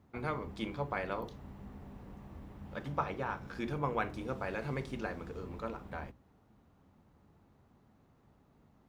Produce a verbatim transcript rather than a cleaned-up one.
ถ้าแบบกินเข้าไปแล้วอธิบายยากคือถ้าบางวันกินเข้าไปแล้วถ้าไม่คิดอะไรมันก็เออมันก็หลับได้